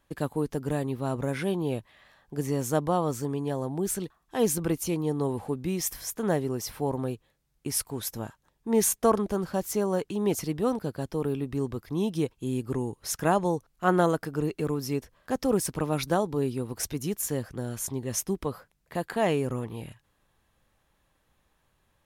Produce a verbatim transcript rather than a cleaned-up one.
и какой-то грани воображения, где забава заменяла мысль, а изобретение новых убийств становилось формой искусства. Мисс Торнтон хотела иметь ребенка, который любил бы книги и игру Scrabble, аналог игры эрудит, который сопровождал бы ее в экспедициях на снегоступах. Какая ирония!